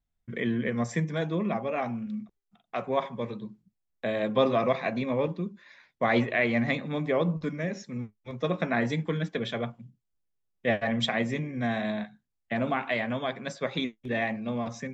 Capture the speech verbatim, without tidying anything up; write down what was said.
ال- المصاصين الدماء دول عبارة عن أرواح برضو، آه برضو أرواح قديمة برضو. وعايز يعني هي- هم بيعضوا الناس من منطلق إن عايزين كل الناس تبقى شبههم. يعني مش عايزين، آه يعني هم يعني هم ناس وحيدة، يعني إن هم مصاصين